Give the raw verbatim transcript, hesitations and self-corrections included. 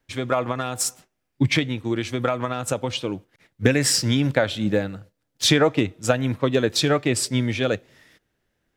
když vybral dvanáct učedníků, když vybral dvanáct apoštolů. Byli s ním každý den. Tři roky za ním chodili, tři roky s ním žili.